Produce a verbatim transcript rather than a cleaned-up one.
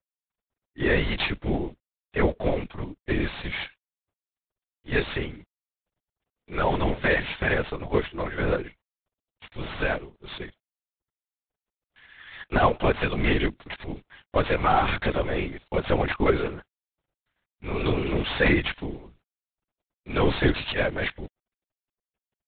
E aí, tipo, eu compro esses. E assim, não, não fez diferença no rosto, não, de verdade. Tipo, zero, eu sei. Não, pode ser do milho, tipo, pode ser marca também, pode ser um monte de coisa, né? Não, não, não sei, tipo, não sei o que, que é, mas, tipo,